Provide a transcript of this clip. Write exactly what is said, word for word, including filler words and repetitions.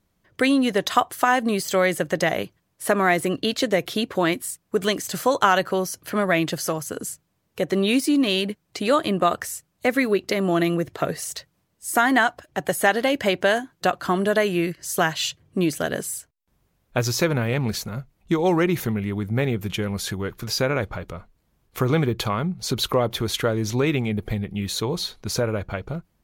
bringing you the top five news stories of the day, summarising each of their key points with links to full articles from a range of sources. Get the news you need to your inbox every weekday morning with Post. Sign up at the saturday paper dot com dot a u slash newsletters. As a seven a m listener, you're already familiar with many of the journalists who work for the Saturday Paper. For a limited time, subscribe to Australia's leading independent news source, the Saturday Paper,